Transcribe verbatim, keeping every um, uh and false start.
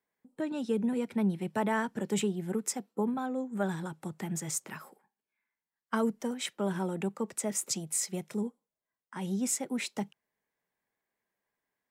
Úplně jedno, jak na ní vypadá, protože jí v ruce pomalu vlhla potem ze strachu. Auto šplhalo do kopce vstříc světlu a jí se už tak